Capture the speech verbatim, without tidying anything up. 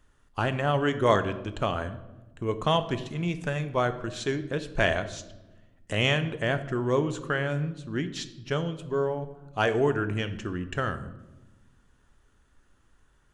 I now regarded the time to accomplish anything by pursuit as past, and after Rosecrans reached Jonesboro, I ordered him to return.